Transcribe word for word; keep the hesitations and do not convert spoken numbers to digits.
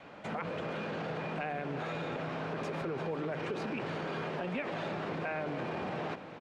um, it's full of cold electricity, and yeah, um,